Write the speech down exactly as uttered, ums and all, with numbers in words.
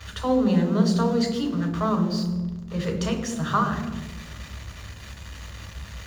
You've told me I must always keep my promise, if it takes the hive.